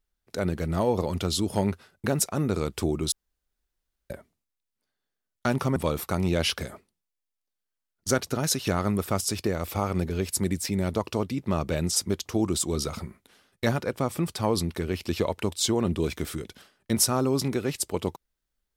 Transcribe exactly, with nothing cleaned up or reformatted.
eine genauere Untersuchung ganz andere Todes. Ein Kommentar Wolfgang Jeschke. Seit dreißig Jahren befasst sich der erfahrene Gerichtsmediziner Doktor Dietmar Benz mit Todesursachen. Er hat etwa fünftausend gerichtliche Obduktionen durchgeführt, in zahllosen Gerichtsprotokollen